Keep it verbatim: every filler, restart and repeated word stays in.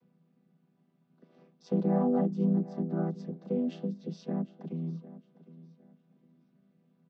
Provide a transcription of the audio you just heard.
Сериал одиннадцать двадцать три шестьдесят три.